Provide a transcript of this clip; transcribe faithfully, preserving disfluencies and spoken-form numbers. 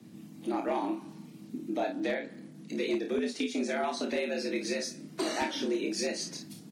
not wrong, but there, in the Buddhist teachings, there are also devas that exist, that actually exist.